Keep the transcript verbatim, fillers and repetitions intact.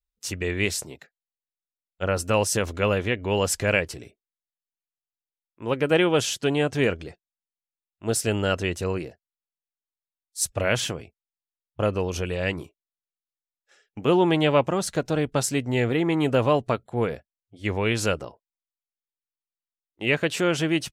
тебе вестник», — раздался в голове голос карателей. «Благодарю вас, что не отвергли», — мысленно ответил я. «Спрашивай», — продолжили они. Был у меня вопрос, который последнее время не давал покоя, его и задал. «Я хочу оживить